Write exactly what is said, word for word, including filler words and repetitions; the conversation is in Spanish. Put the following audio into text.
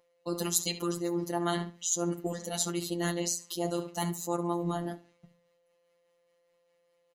Otros tipos de Ultraman son ultras originales que adoptan forma humana.